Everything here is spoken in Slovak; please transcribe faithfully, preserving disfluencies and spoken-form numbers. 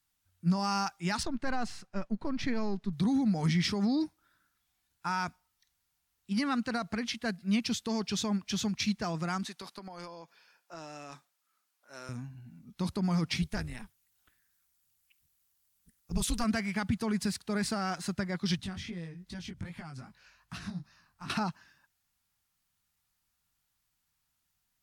No a ja som teraz uh, ukončil tú druhú Mojžišovu a idem vám teda prečítať niečo z toho, čo som, čo som čítal v rámci tohto môjho, uh, uh, tohto môjho čítania. Lebo sú tam také kapitoly, cez ktoré sa, sa tak akože ťažšie, ťažšie prechádza. A,